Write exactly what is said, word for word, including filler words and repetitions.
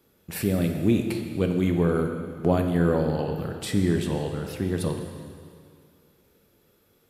feeling weak when we were one year old or two years old or three years old.